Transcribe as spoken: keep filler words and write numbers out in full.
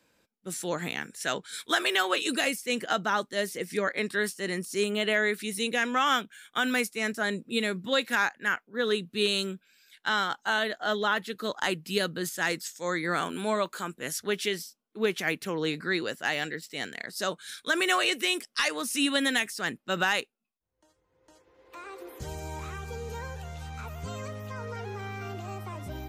beforehand. So let me know what you guys think about this if you're interested in seeing it, or if you think I'm wrong on my stance on, you know, boycott not really being uh, a, a logical idea besides for your own moral compass, which is which I totally agree with. I understand there. So let me know what you think. I will see you in the next one. Bye-bye.